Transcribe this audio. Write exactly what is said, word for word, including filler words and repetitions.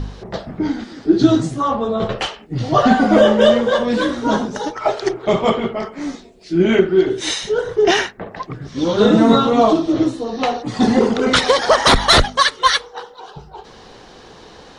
Что слабо на? Чего? Ну я не могу. Что ты слабак?